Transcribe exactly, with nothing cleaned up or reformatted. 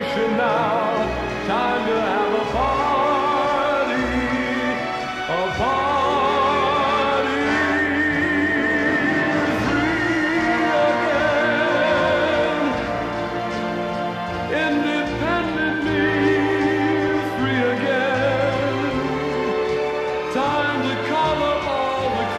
Now, time to have a party, a party, free again, independently free again, time to color all the